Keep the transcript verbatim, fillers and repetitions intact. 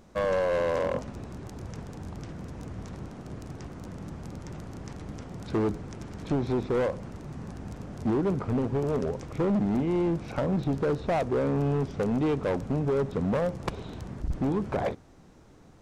Uh,就就是说，有人可能会问我说：“你长期在下边省猎稿工作，怎么有改